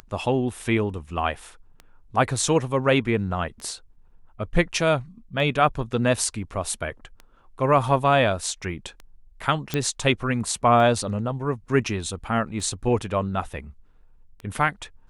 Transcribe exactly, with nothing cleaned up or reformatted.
the whole field of life, like a sort of Arabian Nights, a picture made up of the Nevsky Prospect, Gorokhovaya Street, countless tapering spires and a number of bridges apparently supported on nothing. In fact,